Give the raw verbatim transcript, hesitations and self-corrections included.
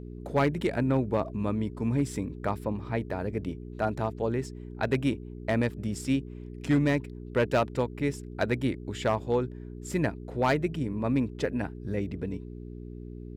ꯈ꯭ꯋꯥꯏꯗꯒꯤ ꯑꯅꯧꯕ ꯃꯃꯤ ꯀꯨꯝꯍꯩꯁꯤꯡ ꯀꯥꯞꯐꯝ ꯍꯥꯏꯇꯥꯔꯒꯗꯤ ꯇꯥꯟꯊꯥꯄꯣꯂꯤꯁ, ꯑꯗꯒꯤ ꯑꯦꯝ ꯑꯦꯐ ꯗꯤ ꯁꯤ, ꯀ꯭ꯌꯨꯃꯦꯛ, ꯄ꯭ꯔꯇꯥꯞ ꯇꯣꯀꯤꯁ, ꯑꯗꯒꯤ ꯎꯁꯥ ꯍꯣꯜ ꯁꯤꯅ ꯈ꯭ꯋꯥꯏꯗꯒꯤ ꯃꯃꯤꯡ ꯆꯠꯅ ꯂꯩꯔꯤꯕꯅꯤ꯫